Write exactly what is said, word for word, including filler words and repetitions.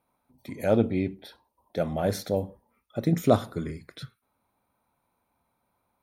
Die Erde bebt, der Meister hat ihn flachgelegt.